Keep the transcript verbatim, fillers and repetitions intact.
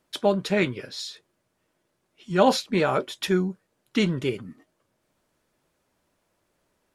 spontaneous. He asked me out to Din Din.